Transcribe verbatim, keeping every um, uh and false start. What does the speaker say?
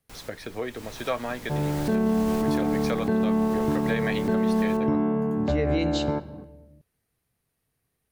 Siis peaksid hoiduma südamehaiged inimesed, kui seal võiks alustada probleeme hingamisteedega.